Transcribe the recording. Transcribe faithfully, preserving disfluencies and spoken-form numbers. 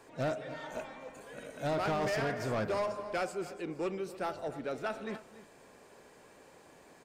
Herr, Herr Chaos, reden Sie weiter. Doch, dass es im Bundestag auch wieder sachlich